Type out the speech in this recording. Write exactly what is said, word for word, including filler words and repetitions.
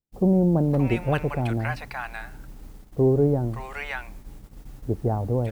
พรุ่งนี้มันวันหยุดราชการนะรู้หรือยังรู้หรือยังหยุดยาวด้วย